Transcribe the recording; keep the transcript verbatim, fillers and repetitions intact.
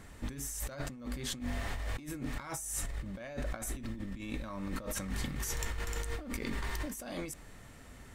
this starting location isn't as bad as it would be on Gods and Kings. Okay, Siamese